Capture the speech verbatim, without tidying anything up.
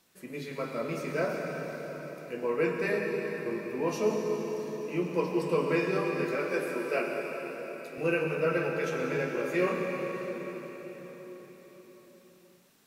Finísima tamicidad, envolvente, voluptuoso y un posgusto medio de carácter frutal. Muy recomendable con queso de media curación.